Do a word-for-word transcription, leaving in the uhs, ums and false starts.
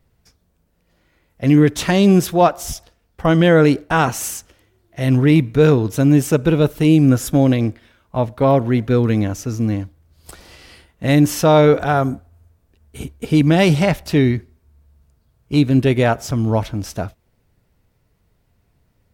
And he retains what's primarily us and rebuilds. And there's a bit of a theme this morning of God rebuilding us, isn't there? And so um, he, he may have to even dig out some rotten stuff.